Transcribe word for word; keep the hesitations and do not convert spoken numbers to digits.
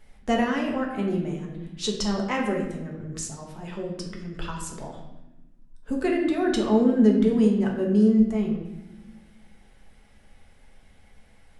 That I or any man should tell everything of himself I hold to be impossible. Who could endure to own the doing of a mean thing?